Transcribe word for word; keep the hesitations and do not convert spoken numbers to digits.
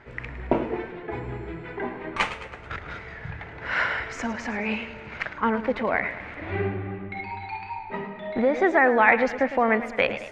So sorry. On with the tour. This is our largest performance space.